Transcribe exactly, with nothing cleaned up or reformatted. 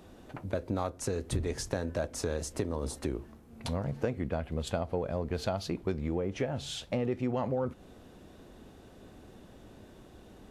but not uh, to the extent that uh, stimulants do. All right, thank you, Doctor Moustapha El-Ghassassy with U H S. And if you want more